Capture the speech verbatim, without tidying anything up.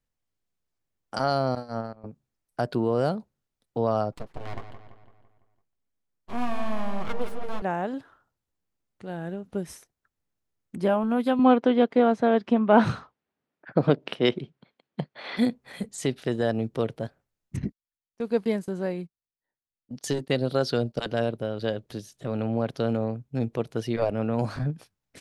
¿A, a tu boda o a tu funeral? Mm, a mi funeral, claro, pues ya uno ya muerto, ya que va a saber quién va. Ok. Sí, pues ya no importa. ¿Tú qué piensas ahí? Sí, tienes razón, toda la verdad. O sea, pues ya uno muerto no, no importa si van o no van.